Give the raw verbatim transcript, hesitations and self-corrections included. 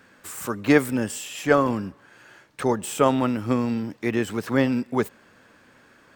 forgiveness shown towards someone whom it is within, with